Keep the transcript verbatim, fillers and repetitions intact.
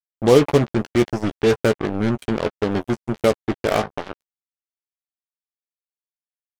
Moll konzentrierte sich deshalb in München auf seine wissenschaftliche Arbeit.